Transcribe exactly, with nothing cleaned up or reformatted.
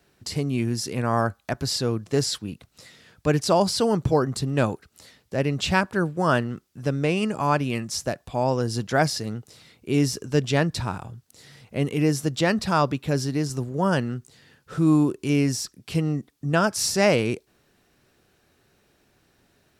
continues in our episode this week. But it's also important to note that in chapter one, the main audience that Paul is addressing is the Gentile. And it is the Gentile because it is the one who is can not say